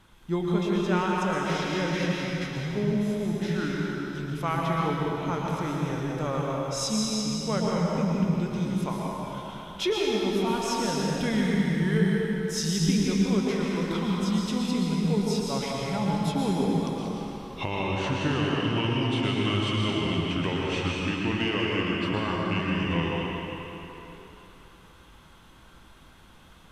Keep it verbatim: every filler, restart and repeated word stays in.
有科学家在实验室成功复制引发这个武汉肺炎的新型冠状病毒的地方。这样一个发现对于疾病的遏制和抗击究竟能够起到什么样的作用呢？啊，是这样。那么目前呢，现在我们知道的是维多利亚这个传染病呢，